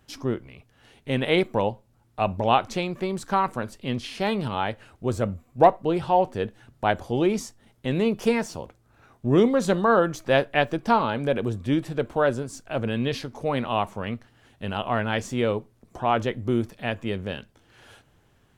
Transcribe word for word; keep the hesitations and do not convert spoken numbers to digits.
scrutiny. In April, a blockchain themes conference in Shanghai was abruptly halted by police and then canceled. Rumors emerged that at the time that it was due to the presence of an initial coin offering or an I C O project booth at the event.